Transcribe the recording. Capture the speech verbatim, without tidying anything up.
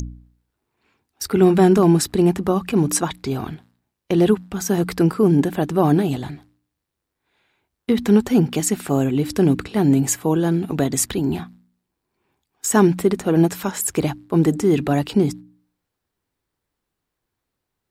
Skulle hon vända om och springa tillbaka mot Svartejörn eller ropa så högt hon kunde för att varna Elin? Utan att tänka sig för lyfte hon upp klänningsfållen och började springa. Samtidigt höll hon ett fast grepp om det dyrbara knyt